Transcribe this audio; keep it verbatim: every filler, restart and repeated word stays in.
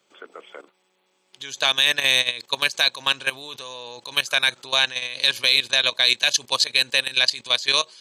cent per cent. Justament, eh, com, està, com han rebut o com estan actuant eh, els veïns de la localitat? Suposo que entenen la situació,